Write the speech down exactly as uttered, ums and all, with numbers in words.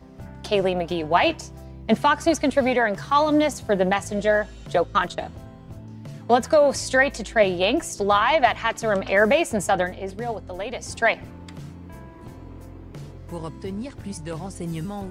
Kaylee McGee-White, and Fox News contributor and columnist for The Messenger, Joe Concha. Well, let's go straight to Trey Yingst, live at Hatzerim Air Base in southern Israel with the latest. Trey. Pour obtenir plus de renseignements